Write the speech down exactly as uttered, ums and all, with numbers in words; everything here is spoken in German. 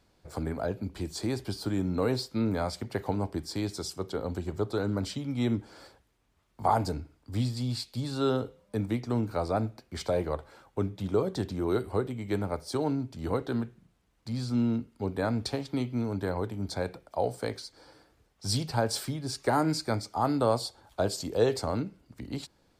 Von den alten P Cs bis zu den neuesten, ja, es gibt ja kaum noch P Cs, das wird ja irgendwelche virtuellen Maschinen geben. Wahnsinn, wie sich diese Entwicklung rasant gesteigert. Und die Leute, die heutige Generation, die heute mit diesen modernen Techniken und der heutigen Zeit aufwächst, sieht halt vieles ganz, ganz anders als die Eltern, wie ich.